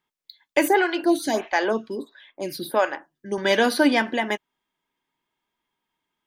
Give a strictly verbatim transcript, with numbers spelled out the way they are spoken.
Es el único Scytalopus en su zona, numeroso y ampliamente distribuido.